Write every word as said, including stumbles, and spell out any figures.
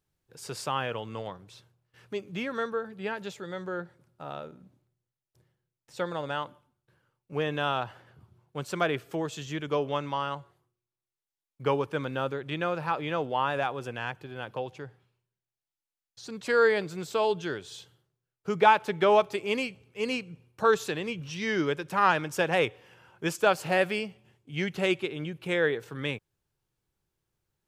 societal norms. I mean, do you remember, do you not just remember uh, Sermon on the Mount? When, uh, when somebody forces you to go one mile, go with them another. Do you know how? You know why that was enacted in that culture? Centurions and soldiers who got to go up to any any person, any Jew at the time and said, hey, this stuff's heavy, you take it and you carry it for me.